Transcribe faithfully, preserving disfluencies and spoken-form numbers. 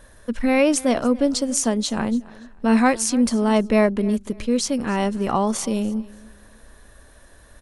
The prairies lay open to the sunshine. My heart seemed to lie bare beneath the piercing eye of the all-seeing.